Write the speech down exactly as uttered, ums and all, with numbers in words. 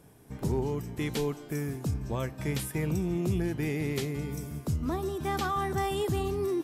போட்டி போட்டு வாழ்க்கை செல்லுதே மனித வாழ்வை வென்ற